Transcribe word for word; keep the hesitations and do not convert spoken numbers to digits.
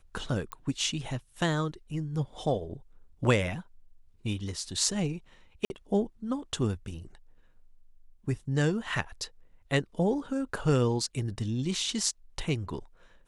cloak which she had found in the hall, where, needless to say, it ought not to have been. With no hat, and all her curls in a delicious tangle,